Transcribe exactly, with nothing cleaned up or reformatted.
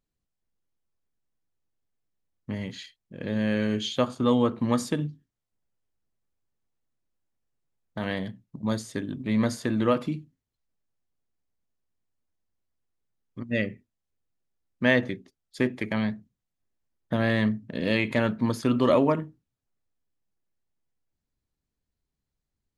ماشي. آه الشخص دوت ممثل. تمام، ممثل بيمثل دلوقتي. مات. ماتت ست كمان. تمام. آه كانت ممثلة دور أول.